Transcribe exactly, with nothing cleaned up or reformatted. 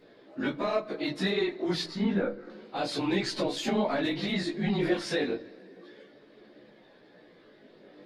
Le pape était hostile à son extension à l'Église universelle.